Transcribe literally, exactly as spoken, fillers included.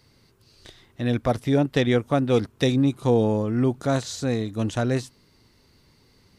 en el partido anterior cuando el técnico Lucas eh, González